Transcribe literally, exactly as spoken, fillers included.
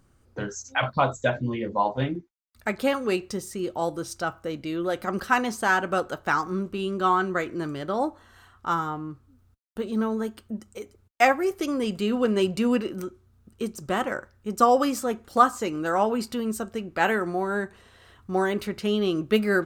there's Epcot's definitely evolving. I can't wait to see all the stuff they do. Like, I'm kind of sad about the fountain being gone right in the middle. Um, but, you know, like, it, everything they do, when they do it, it, it's better. It's always, like, plussing. They're always doing something better, more more entertaining, bigger,